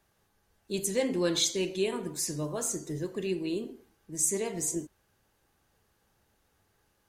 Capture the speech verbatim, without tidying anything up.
Yettban-d wannect-agi deg usebɣes n tdukkliwin d ssrabes n tmeṭṭut.